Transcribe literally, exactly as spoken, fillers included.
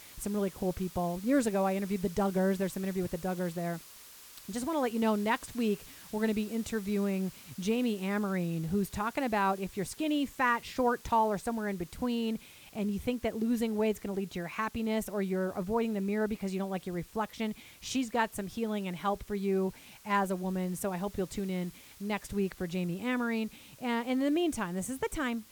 some really cool people. Years ago, I interviewed the Duggars. There's some interview with the Duggars there. I just want to let you know, next week, we're going to be interviewing Jamie Amarine, who's talking about if you're skinny, fat, short, tall, or somewhere in between, and you think that losing weight is going to lead to your happiness, or you're avoiding the mirror because you don't like your reflection, she's got some healing and help for you as a woman. So I hope you'll tune in next week for Jamie Amarine. And in the meantime, this is the time